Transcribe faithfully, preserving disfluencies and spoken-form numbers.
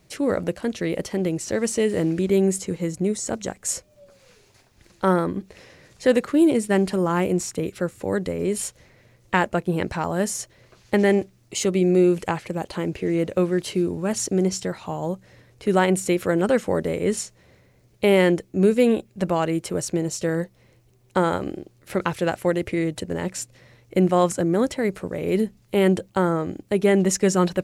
tour of the country, attending services and meetings to his new subjects. Um, so the Queen is then to lie in state for four days at Buckingham Palace, and then she'll be moved after that time period over to Westminster Hall to lie in state for another four days. And moving the body to Westminster um, from after that four-day period to the next involves a military parade. And um, again, this goes on to the